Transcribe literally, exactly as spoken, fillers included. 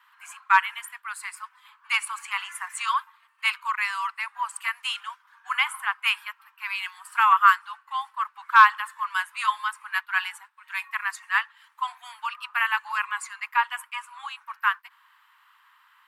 participar en este proceso de socialización del corredor de bosque andino, una estrategia que venimos trabajando con Corpo Caldas, con Más Biomas, con Naturaleza y Cultura Internacional, con Humboldt, y para la gobernación de Caldas es muy importante.